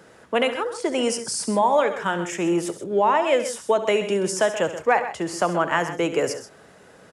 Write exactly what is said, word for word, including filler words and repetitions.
When it comes to these smaller countries, why is what they do such a threat to someone as big as